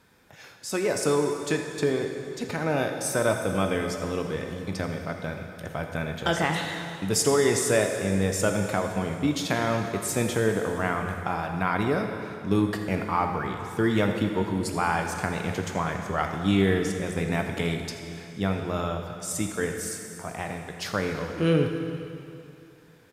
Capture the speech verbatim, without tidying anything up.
So yeah, so to to to kind of set up the mothers a little bit, you can tell me if I've done if I've done it justice. Okay. The story is set in this Southern California beach town. It's centered around uh, Nadia, Luke, and Aubrey, three young people whose lives kind of intertwine throughout the years as they navigate young love, secrets, or adding betrayal. Mm.